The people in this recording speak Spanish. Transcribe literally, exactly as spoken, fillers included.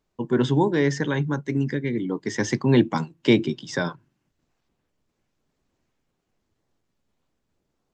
O- Pero supongo que debe ser la misma técnica que lo que se hace con el panqueque, quizá.